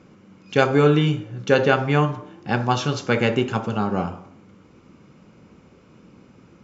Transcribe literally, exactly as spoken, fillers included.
Ravioli Jajangmyeon and Mushroom Spaghetti Carbonara